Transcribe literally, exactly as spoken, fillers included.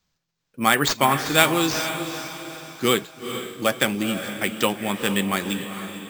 My response to that was, good, let them leave. I don't want them in my league.